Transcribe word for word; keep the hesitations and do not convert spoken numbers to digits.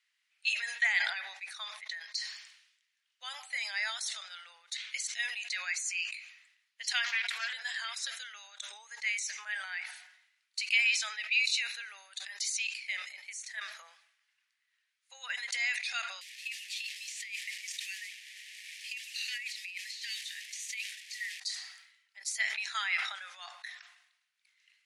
Even then I will be confident. One thing I ask from the Lord, this only do I seek, that I may dwell in the house of the Lord all the days of my life, to gaze on the beauty of the Lord and to seek him in his temple. For in the day of trouble he will keep me safe in his dwelling. He will hide me in the shelter of his sacred tent, and set me high upon a rock.